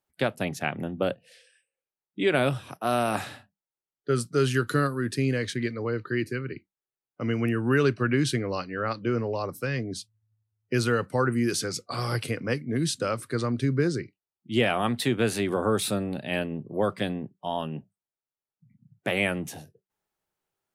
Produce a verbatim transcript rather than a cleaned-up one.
got things happening, but you know, uh, does, does your current routine actually get in the way of creativity? I mean, when you're really producing a lot and you're out doing a lot of things, is there a part of you that says, oh, I can't make new stuff because I'm too busy? Yeah, I'm too busy rehearsing and working on band